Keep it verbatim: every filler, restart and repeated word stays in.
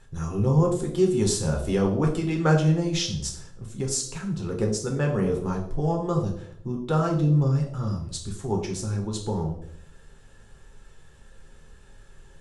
Now, Lord, forgive you, sir, for your wicked imaginations, and for your scandal against the memory of my poor mother, who died in my arms before Josiah was born.